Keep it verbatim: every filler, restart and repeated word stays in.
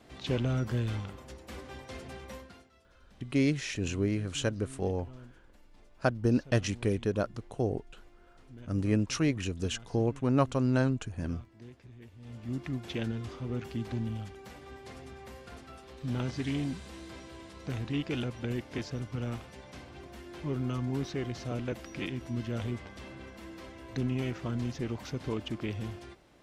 चला गया. De Guiche, as we have said before, had been educated at the court, and the intrigues of this court were not unknown to him. YouTube channel खबर की दुनिया. नाज़रीन, तहरीक लब्बैक के सरबराह और नामूस रिसालत के एक मुजाहिद दुनिया फ़ानी से रुखसत हो चुके हैं.